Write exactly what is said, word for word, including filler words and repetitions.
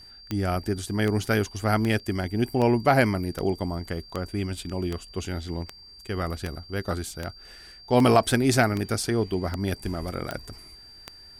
Ja tietysti mä joudun sitä joskus vähän miettimäänkin. Nyt mulla on ollut vähemmän niitä ulkomaankeikkoja, että viimeisin oli jos tosiaan silloin keväällä siellä Vegasissa. Ja kolmen lapsen isänä, niin tässä joutuu vähän miettimään välillä, että